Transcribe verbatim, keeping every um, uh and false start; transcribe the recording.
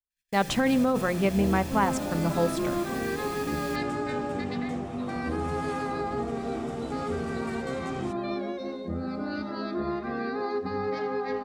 Now turn him over and give me my flask from the holster.